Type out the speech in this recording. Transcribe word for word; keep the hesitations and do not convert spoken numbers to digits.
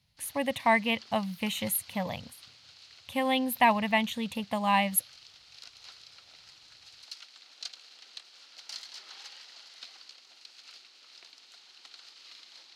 were the target of vicious killings. Killings that would eventually take the lives